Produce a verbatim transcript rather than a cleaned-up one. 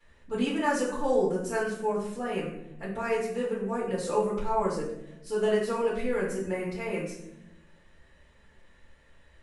But even as a coal that sends forth flame, and by its vivid whiteness overpowers it, so that its own appearance it maintains,